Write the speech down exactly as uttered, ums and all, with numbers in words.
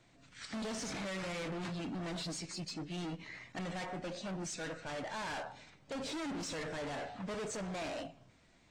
And Justice Paraday, I believe you, you mentioned sixty-two B and the fact that they can be certified up. They can be certified up, but it's a may.